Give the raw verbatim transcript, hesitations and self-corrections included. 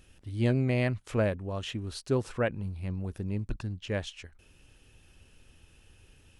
The young man fled while she was still threatening him with an impotent gesture.